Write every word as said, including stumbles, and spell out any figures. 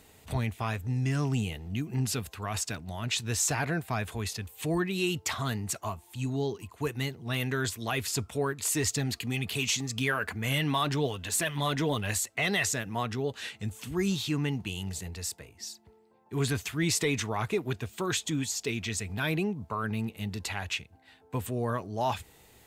zero point five million newtons of thrust at launch, the Saturn five hoisted forty-eight tons of fuel, equipment, landers, life support systems, communications gear, a command module, a descent module, and an ascent module, and three human beings into space. It was a three-stage rocket with the first two stages igniting, burning, and detaching, before loft